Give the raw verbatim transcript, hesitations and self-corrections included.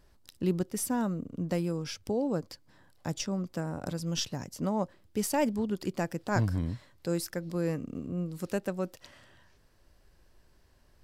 либо ты сам даешь повод о чем-то размышлять. Но писать будут и так, и так. Угу. То есть как бы вот это вот